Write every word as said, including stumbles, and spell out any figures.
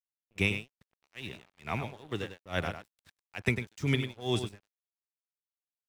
game. I mean, I'm all over that side. I, I think too many holes